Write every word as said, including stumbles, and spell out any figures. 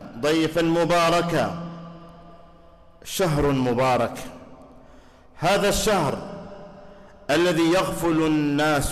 ضيفا مباركا. شهر مبارك، هذا الشهر الذي يغفل الناس